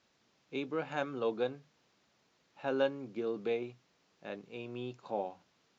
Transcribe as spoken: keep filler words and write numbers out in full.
Abraham Logan Helen Gilbey and Amy Khor